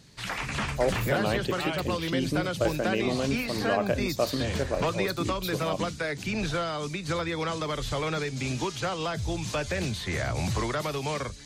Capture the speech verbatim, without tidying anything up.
Gràcies per aquests aplaudiments tan espontanis i sentits. Bon dia a tothom des de la planta quinze al mig de la Diagonal de Barcelona. Benvinguts a La Competència, un programa d'humor